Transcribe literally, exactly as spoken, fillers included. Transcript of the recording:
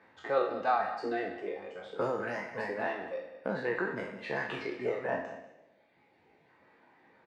It's Curl and Dye. It's a name for your hairdresser. Oh, right, right, right. That's a very good name. It's a right. Get it, yeah, right.